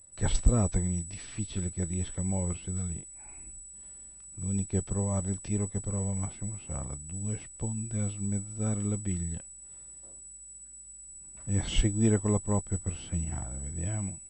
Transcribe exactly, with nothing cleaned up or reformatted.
castrata, quindi è difficile che riesca a muoversi da lì. L'unica è provare il tiro che prova Massimo Sala, due sponde a smezzare la biglia e a seguire con la propria per segnare. Vediamo.